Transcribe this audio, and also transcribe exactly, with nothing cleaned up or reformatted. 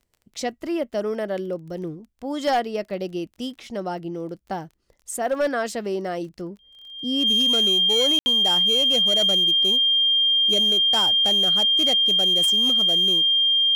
ಕ್ಷತ್ರಿಯ ತರುಣರಲ್ಲೊಬ್ಬನು ಪೂಜಾರಿಯ ಕಡೆಗೆ ತೀಕ್ಷ್ಣವಾಗಿ ನೋಡುತ್ತಾ, ಸರ್ವನಾಶವೇನಾಯಿತು, ಈ ಭೀಮನು ಬೋನಿನಿಂದ ಹೇಗೆ ಹೊರಬಂದಿತು ಎನ್ನುತ್ತಾ ತನ್ನ ಹತ್ತಿರಕ್ಕೆ ಬಂದ ಸಿಂಹವನ್ನು